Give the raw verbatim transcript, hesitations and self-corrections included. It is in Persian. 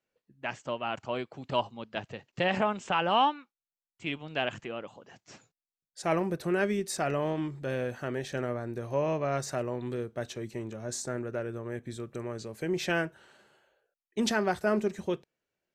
دستاوردهای کوتاه مدته. تهران سلام، تریبون در اختیار خودت. سلام به تو نوید، سلام به همه شنونده ها و سلام به بچه‌هایی که اینجا هستن و در ادامه اپیزود به ما اضافه میشن. این چند وقته همونطور که خود